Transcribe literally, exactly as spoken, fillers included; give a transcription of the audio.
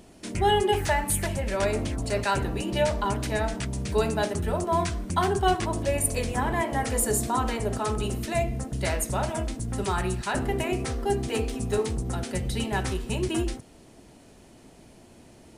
Warrinder fans the heroine? Check out the video out here. Going by the promo, Anupam, who plays Ileana and Nargis's father in the comedy flick, tells Varun, "Tumhari harkatein kutte ki do," और Katrina की हिंदी